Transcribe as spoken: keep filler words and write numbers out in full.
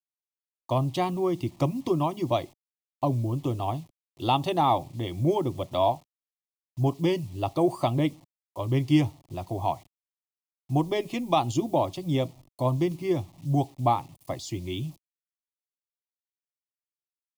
Còn cha nuôi thì cấm tôi nói như vậy. Ông muốn tôi nói, làm thế nào để mua được vật đó? Một bên là câu khẳng định, còn bên kia là câu hỏi. Một bên khiến bạn rũ bỏ trách nhiệm, còn bên kia buộc bạn phải suy nghĩ.